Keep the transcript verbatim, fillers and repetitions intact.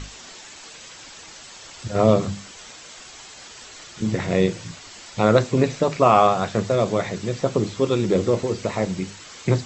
اه دي حقيقة. انا بس نفسي اطلع عشان سبب واحد، نفسي اخد الصورة اللي بياخدوها فوق السحاب دي.